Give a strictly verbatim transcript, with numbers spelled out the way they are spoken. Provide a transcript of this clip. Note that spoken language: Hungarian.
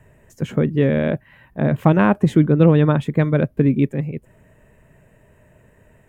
biztos, hogy uh, fanart, és úgy gondolom, hogy a másik emberet pedig Ethan Hate.